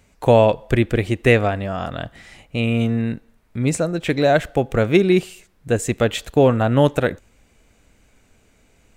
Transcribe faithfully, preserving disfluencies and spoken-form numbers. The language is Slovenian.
ko pri prehitevanju, ne. In mislim, da če gledaš po pravilih, da si pač tako na notra...